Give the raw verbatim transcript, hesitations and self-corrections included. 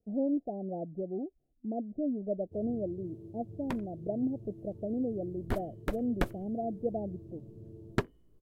ಹೂನ್ ಸಾಮ್ರಾಜ್ಯವು ಮಧ್ಯಯುಗದ ಕೊನೆಯಲ್ಲಿ ಅಸ್ಸಾಂನ ಬ್ರಹ್ಮಪುತ್ರ ಕಣಿವೆಯಲ್ಲಿದ್ದ ಒಂದು ಸಾಮ್ರಾಜ್ಯವಾಗಿತ್ತು.